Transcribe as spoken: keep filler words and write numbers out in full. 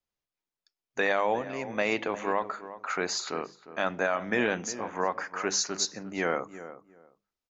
They are only made of rock crystal, and there are millions of rock crystals in the earth.